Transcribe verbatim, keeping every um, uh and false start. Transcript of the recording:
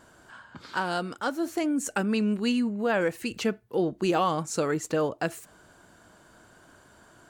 Um, other things, I mean, we were a feature, or we are, sorry, still, a f-